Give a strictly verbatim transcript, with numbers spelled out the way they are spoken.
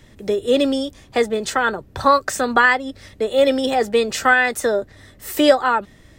The enemy has been trying to punk somebody. The enemy has been trying to fill our